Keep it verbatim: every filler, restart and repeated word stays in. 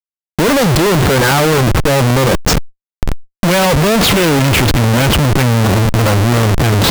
What are they doing for an hour and twelve minutes? Well, that's very interesting. That's one thing that I really kind of